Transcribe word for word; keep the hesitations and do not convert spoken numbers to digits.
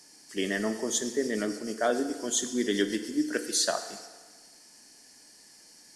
Fine, non consentendo in alcuni casi di conseguire gli obiettivi prefissati.